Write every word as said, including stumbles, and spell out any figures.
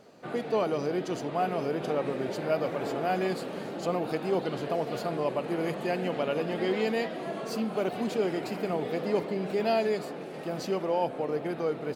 Respeto a los derechos humanos, derecho a la protección de datos personales, son objetivos que nos estamos trazando a partir de este año para el año que viene, sin perjuicio de que existen objetivos quinquenales que han sido aprobados por decreto del presidente.